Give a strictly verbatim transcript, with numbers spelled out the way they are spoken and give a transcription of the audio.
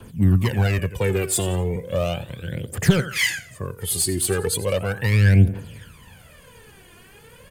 we were getting ready to play that song uh, for church, for Christmas Eve service or whatever, and